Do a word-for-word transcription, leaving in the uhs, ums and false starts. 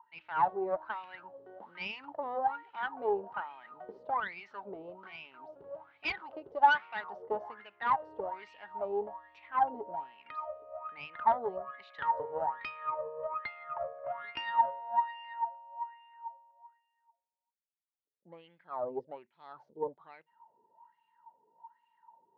They found wheel calling, name calling, and mane calling, stories of Maine names. And we kicked it off by discussing the backstories of Maine town names. Name calling is just ahead. Name calling is made possible in part